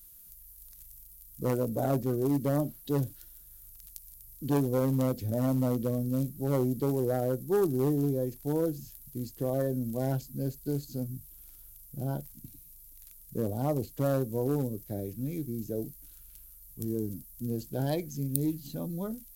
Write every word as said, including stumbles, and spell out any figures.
Brother Badgery don't uh, do very much harm, I don't think. Well, he do a lot of good, really, I suppose. He's trying West Nistus and that. They'll have a stray bull occasionally if he's out with his nags he needs somewhere.